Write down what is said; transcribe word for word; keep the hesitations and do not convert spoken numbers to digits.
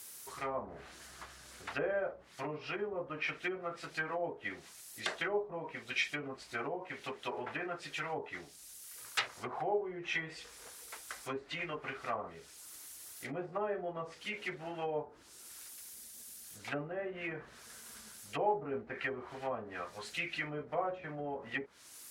храму, де прожила до чотирнадцяти років. Із трьох років до чотирнадцяти років, тобто одинадцять років, виховуючись постійно при храмі. І ми знаємо, наскільки було для неї добрим таке виховання, оскільки ми бачимо, як